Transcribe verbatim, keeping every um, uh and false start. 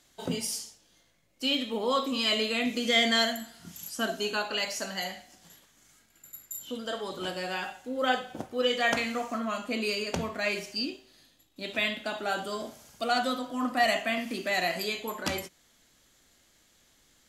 Office चीज बहुत ही elegant designer सर्दी का कलेक्शन है, सुंदर बहुत लगेगा। पूरा पूरे जार्डिन रोकनवा के लिए ये कोटराइज की ये पैंट का प्लाजो, प्लाजो तो कौन पहरे, पैंट ही पहरे है ये कोटराइज।